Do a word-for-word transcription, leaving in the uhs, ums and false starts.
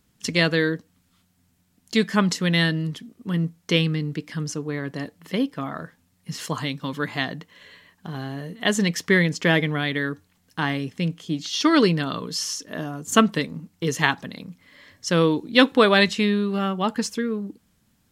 together do come to an end when Daemon becomes aware that Vhagar is flying overhead. Uh, as an experienced dragon rider, I think he surely knows uh, something is happening. So, Yolkboy, why don't you uh, walk us through